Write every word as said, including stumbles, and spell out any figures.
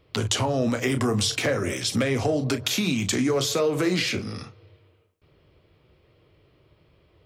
The tome Abrams carries may hold the key to your salvation.